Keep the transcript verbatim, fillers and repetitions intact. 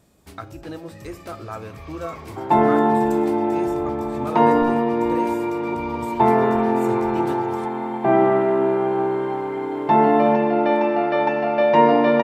Aquí tenemos esta, la abertura de las manos, que es aproximadamente tres punto cinco centímetros.